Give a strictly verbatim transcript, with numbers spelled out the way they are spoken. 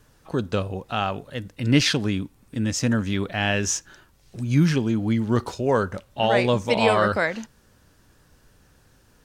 Though, uh, initially in this interview, as usually we record all right, of video our... record.